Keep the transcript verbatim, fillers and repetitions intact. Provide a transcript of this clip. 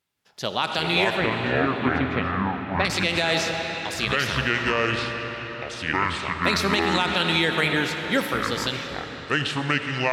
to Locked On New Year for YouTube channel. Thanks again, guys. I'll see you next time. Thanks again, guys. I'll see you next time. Thanks for making Locked On New York Rangers your first listen. Thanks for making Locked